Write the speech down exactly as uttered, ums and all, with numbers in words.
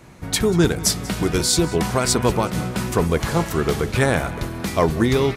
Two minutes with a simple press of a button from the comfort of the cab. A real